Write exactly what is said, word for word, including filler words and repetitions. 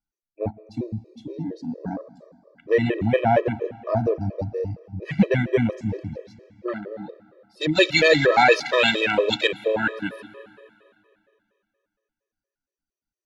two, two years in the round. They didn't win either, either but they, they're good with the games. Right, right. Seems like you had your eyes kind of, you know, looking forward to